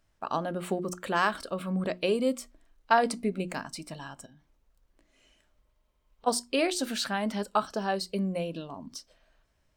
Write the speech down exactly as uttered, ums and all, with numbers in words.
waar Anne bijvoorbeeld klaagt over moeder Edith, uit de publicatie te laten. Als eerste verschijnt Het Achterhuis in Nederland.